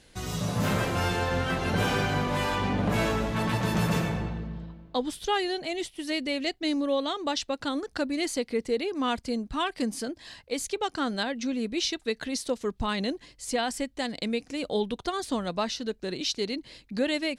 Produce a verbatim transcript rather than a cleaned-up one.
Avustralya'nın en üst düzey devlet memuru olan Başbakanlık Kabine Sekreteri Martin Parkinson, eski bakanlar Julie Bishop ve Christopher Pyne'ın siyasetten emekli olduktan sonra başladıkları işlerin göreve